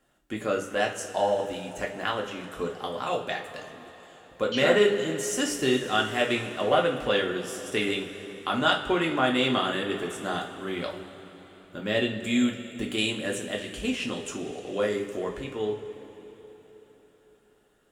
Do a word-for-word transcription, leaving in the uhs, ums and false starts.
because that's all the technology could allow back then. But sure. Madden insisted on having eleven players, stating, "I'm not putting my name on it if it's not real." Now, Madden viewed the game as an educational tool, a way for people